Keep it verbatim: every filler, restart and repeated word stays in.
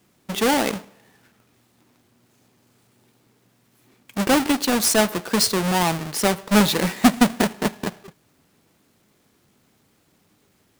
joy. And go get yourself a crystal wand and self-pleasure.